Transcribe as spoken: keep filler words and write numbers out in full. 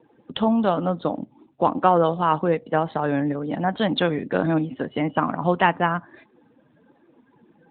通的那种广告的话会比较少有人留言。那这里就有一个很有意思的现象，然后大家